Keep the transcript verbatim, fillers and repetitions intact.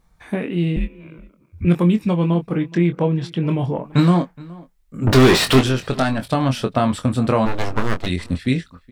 і непомітно воно пройти повністю не могло. Ну, дивись, тут же ж питання в тому, що там сконцентровано дуже багато їхніх військ,